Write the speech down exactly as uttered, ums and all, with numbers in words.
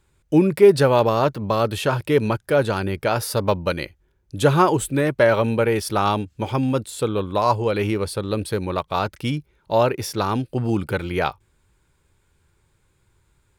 उनके जवाबात बादशाह के मक्का जाने का सबब बने, जहाँ उसने पैग़म्बर-ए इस्लाम मुहम्मद सल्लल्लाहु अलैहि वसल्लम से मुलाक़ात की और इस्लाम क़बूल कर लिया।